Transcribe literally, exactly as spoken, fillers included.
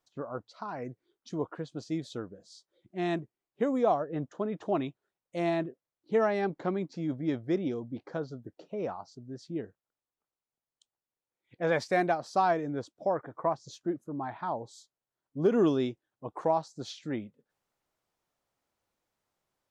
are tied to a Christmas Eve service. And here we are in twenty twenty, and here I am coming to you via video because of the chaos of this year. As I stand outside in this park across the street from my house, literally across the street,